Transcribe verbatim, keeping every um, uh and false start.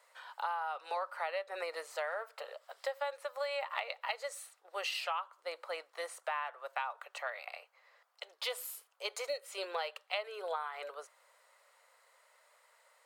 uh, more credit than they deserved defensively. I, I just was shocked they played this bad without Couturier. It just, it didn't seem like any line was...